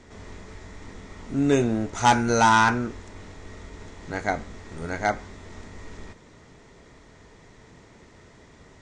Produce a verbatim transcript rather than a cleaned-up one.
หนึ่งพันล้านนะครับดูนะครับ